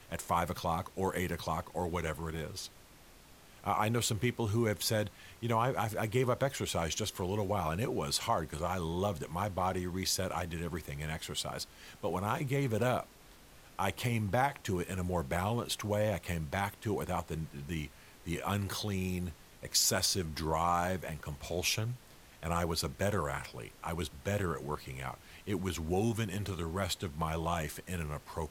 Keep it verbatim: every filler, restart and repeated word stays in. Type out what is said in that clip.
at five o'clock or eight o'clock or whatever it is. Uh, I know some people who have said, you know, I, I, I gave up exercise just for a little while, and it was hard because I loved it. My body reset. I did everything in exercise. But when I gave it up, I came back to it in a more balanced way. I came back to it without the the, the unclean, excessive drive and compulsion, and I was a better athlete. I was better at working out. It was woven into the rest of my life in an appropriate